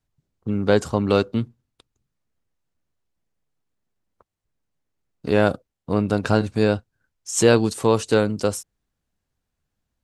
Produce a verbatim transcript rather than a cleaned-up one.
Von Weltraumleuten. Ja, und dann kann ich mir sehr gut vorstellen, dass